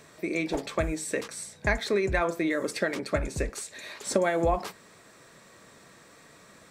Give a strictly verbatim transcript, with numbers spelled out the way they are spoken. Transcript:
the age of twenty-six. Actually, that was the year I was turning twenty-six. So I walked